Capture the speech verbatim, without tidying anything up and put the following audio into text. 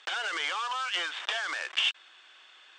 Enemy armor is damaged.